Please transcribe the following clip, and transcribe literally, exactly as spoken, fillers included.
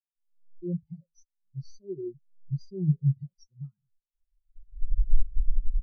impacts the soul, the soul impacts the mind.